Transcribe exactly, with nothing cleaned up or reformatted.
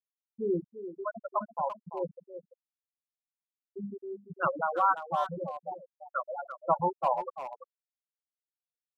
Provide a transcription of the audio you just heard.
ที่ที่มันจะต้องต่อต่อที่เราว่าเราว่าเราเราเราต่อต่อ